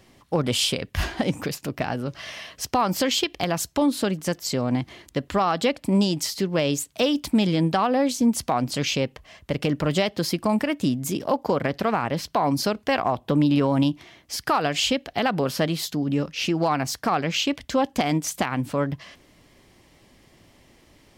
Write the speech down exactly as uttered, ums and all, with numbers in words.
o the ship in questo caso. Sponsorship è la sponsorizzazione. The project needs to raise eight million dollars in sponsorship. Perché il progetto si concretizzi occorre trovare sponsor per otto milioni. Scholarship è la borsa di studio. She won a scholarship to attend Stanford.